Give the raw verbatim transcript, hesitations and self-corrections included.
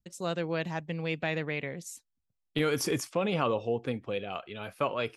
Leatherwood had been waived by the Raiders. You know, it's it's funny how the whole thing played out. You know, I felt like